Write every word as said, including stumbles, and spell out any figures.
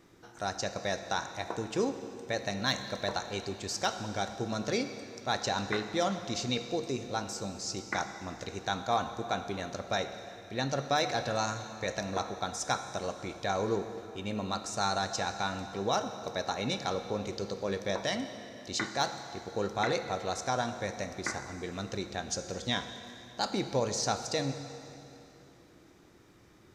Raja ke peta F tujuh, peta yang naik ke peta E tujuh skat menggarpu menteri. Raja ambil pion, di sini putih langsung sikat menteri hitam kawan, bukan pilihan terbaik. Pilihan terbaik adalah peta yang melakukan skat terlebih dahulu. Ini memaksa raja akan keluar ke peta ini, kalaupun ditutup oleh beteng, disikat, dipukul balik, barulah sekarang beteng bisa ambil menteri dan seterusnya. Tapi Boris Savchenko